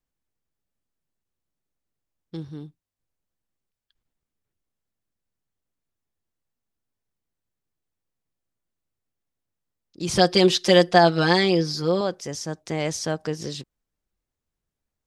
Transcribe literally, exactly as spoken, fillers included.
Ujú. E só temos que tratar bem os outros, é só, é só coisas.